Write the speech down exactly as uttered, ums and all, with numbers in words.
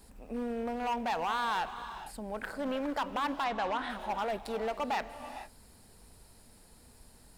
มึงลองแบบว่าสมมติคืนนี้มึงกลับบ้านไปแบบว่าหาของอร่อยกินแล้วก็แบบ